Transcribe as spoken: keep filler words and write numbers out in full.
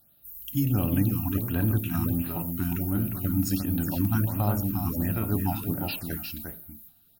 E-Learning und Blended Learning Fortbildungen können sich in den Online-Phasen über mehrere Wochen erstrecken.